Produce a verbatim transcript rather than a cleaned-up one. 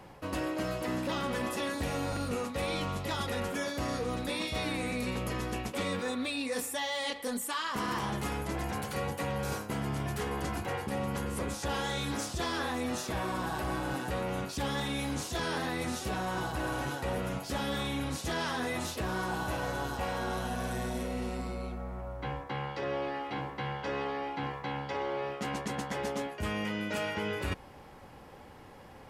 Coming to me, coming through me, giving me a second sight. So shine, shine, shine, shine, shine, shine, shine, shine, shine.